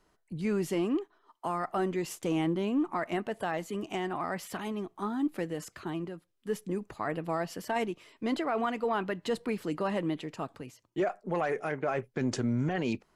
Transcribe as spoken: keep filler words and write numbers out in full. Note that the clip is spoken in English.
using, are understanding, are empathizing, and are signing on for this kind of, this new part of our society. Minter, I want to go on, but just briefly, go ahead, Minter, talk, please. Yeah, well, I, I've, I've been to many